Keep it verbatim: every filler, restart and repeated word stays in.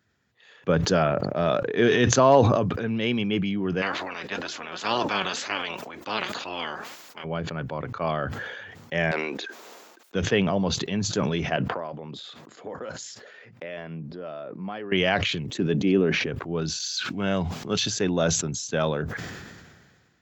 But uh, uh, it, it's all, uh, and Amy, maybe you were there for when I did this one. It was all about us having, we bought a car. My wife and I bought a car, and the thing almost instantly had problems for us. And uh, my reaction to the dealership was, well, let's just say less than stellar.